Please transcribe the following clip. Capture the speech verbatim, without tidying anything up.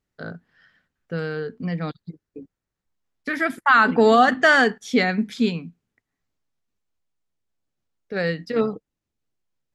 的那种，就是法国的甜品。对，就